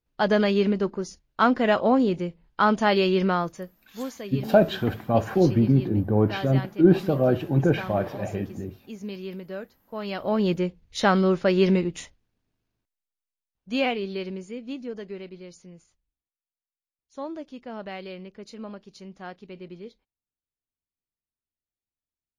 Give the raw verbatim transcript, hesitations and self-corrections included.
Adana yirmi dokuz, Ankara on yedi, Antalya yirmi altı, Bursa yirmi. Die Zeitschrift war vorwiegend in Deutschland, Österreich und der Schweiz erhältlich. İzmir yirmi dört, Konya on yedi, Şanlıurfa yirmi üç. Diğer illerimizi videoda görebilirsiniz. Son dakika haberlerini kaçırmamak için takip edebilir